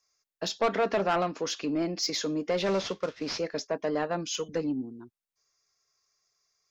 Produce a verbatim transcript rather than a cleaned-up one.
Es pot retardar l'enfosquiment si s'humiteja la superfície que està tallada amb suc de llimona.